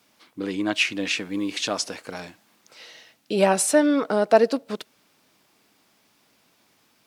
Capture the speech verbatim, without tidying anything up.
byly jinačí než v jiných částech kraje? Já jsem tady tu pod